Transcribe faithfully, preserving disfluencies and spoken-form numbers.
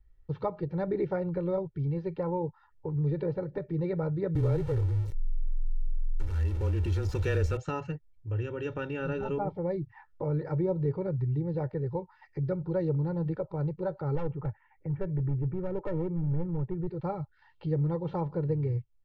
उसको आप कितना भी रिफाइन कर लो यार, वो पीने से क्या वो, वो मुझे तो ऐसा लगता है पीने के बाद भी आप बीमार ही पड़ोगे। भाई पॉलिटिशियंस तो कह रहे सब साफ है, बढ़िया बढ़िया पानी आ रहा है कहाँ घरों में। साफ है भाई। पॉली- अभी आप देखो ना, दिल्ली में जाके देखो, एकदम पूरा यमुना नदी का पानी पूरा काला हो चुका है। इनफैक्ट बीजेपी वालों का ये मेन मोटिव भी तो था कि यमुना को साफ कर देंगे,